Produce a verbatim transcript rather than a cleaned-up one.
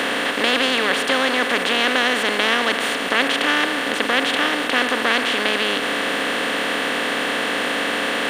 maybe you were still in your pajamas and now it's brunch time. Is it brunch time? Time for brunch, and maybe